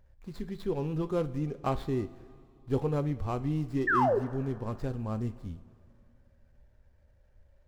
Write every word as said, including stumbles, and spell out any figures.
কিছু কিছু অন্ধকার দিন আসে যখন আমি ভাবি যে এই জীবনে বাঁচার মানে কি।